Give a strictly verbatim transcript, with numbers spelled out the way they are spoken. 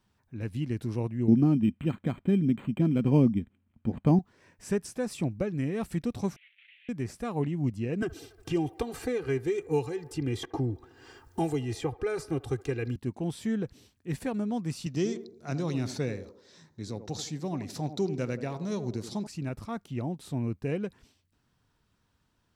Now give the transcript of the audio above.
La ville est aujourd'hui aux mains des pires cartels mexicains de la drogue. Pourtant, cette station balnéaire fut autrefois des stars hollywoodiennes qui ont tant fait rêver Aurel Timescu. Envoyé sur place, notre calamiteux consul est fermement décidé à ne rien faire. Mais en poursuivant les fantômes d'Ava Gardner ou de Frank Sinatra qui hantent son hôtel,